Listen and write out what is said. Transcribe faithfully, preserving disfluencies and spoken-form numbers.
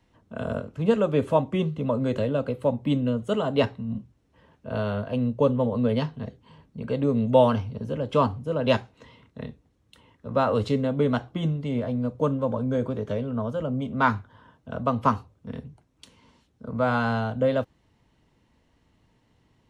À, thứ nhất là về form pin thì mọi người thấy là cái form pin rất là đẹp, à, anh Quân và mọi người nhé. Đấy, những cái đường bò này rất là tròn, rất là đẹp. Đấy. Và ở trên bề mặt pin thì anh Quân và mọi người có thể thấy là nó rất là mịn màng, à, bằng phẳng. Đấy. Và đây là